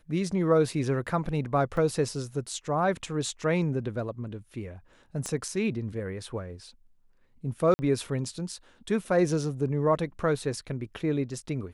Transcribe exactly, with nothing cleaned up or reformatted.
These neuroses are accompanied by processes that strive to restrain the development of fear and succeed in various ways. In phobias, for instance, two phases of the neurotic process can be clearly distinguished.